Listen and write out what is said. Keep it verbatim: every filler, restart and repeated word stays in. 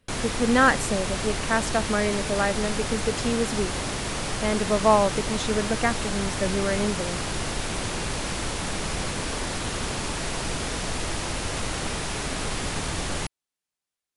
He could not say that he had cast off Marya Nikolaevna because the tea was weak, and above all because she would look after him as though he were an invalid.